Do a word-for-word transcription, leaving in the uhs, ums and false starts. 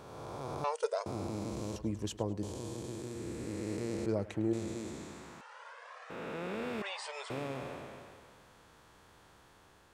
After that, we've responded with our community. Reasons.